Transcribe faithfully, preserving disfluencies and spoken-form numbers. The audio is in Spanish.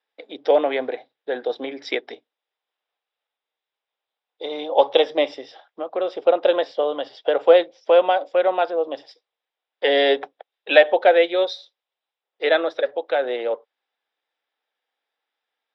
y todo noviembre del dos mil siete. Eh, o tres meses, no me acuerdo si fueron tres meses o dos meses, pero fue, fue más, fueron más de dos meses. Eh, la época de ellos era nuestra época de